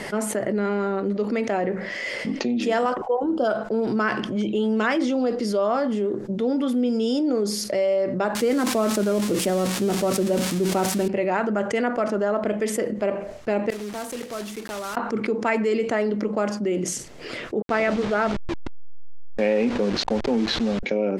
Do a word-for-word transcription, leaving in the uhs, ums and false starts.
Nossa, na, no documentário. Entendi. Que ela conta um, em mais de um episódio de um dos meninos é, bater na porta dela, porque ela na porta da, do quarto da empregada, bater na porta dela para perce- perguntar se ele pode ficar lá, porque o pai dele tá indo pro quarto deles. O pai abusava. É, então, eles contam isso naquela